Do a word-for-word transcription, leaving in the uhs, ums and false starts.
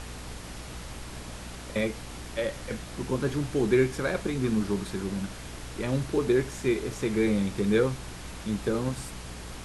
É, é, é por conta de um poder que você vai aprender no jogo você jogando. É um poder que você, você ganha, entendeu? Então